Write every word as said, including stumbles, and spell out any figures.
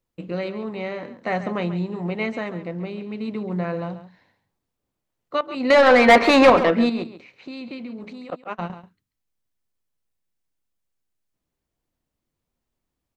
เด็กอะไรพวกเนี้ยแต่สมัยนี้หนูไม่แน่ใจเหมือนกันไม่ไม่ได้ดูนานแล้วก็มีเรื่องอะไรนะที่หยดอะพี่พี่ได้ดูที่หยดปะคะ